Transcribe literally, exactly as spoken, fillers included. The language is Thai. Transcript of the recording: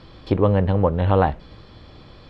คิดว่าเงินทั้งหมดเนี่ยเท่าไหร่